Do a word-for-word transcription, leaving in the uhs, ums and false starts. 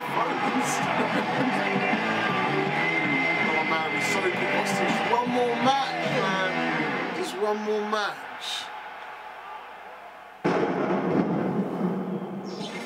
Oh man, we're so good. What's this? One more match, man. Just one more match.